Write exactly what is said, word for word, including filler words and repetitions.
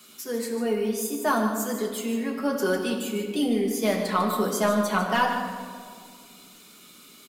自是位于西藏自治区日喀则地区定日县长所乡强嘎